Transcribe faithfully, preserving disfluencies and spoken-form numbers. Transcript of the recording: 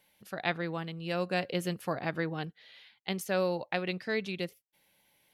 for everyone, and yoga isn't for everyone. And so I would encourage you to th-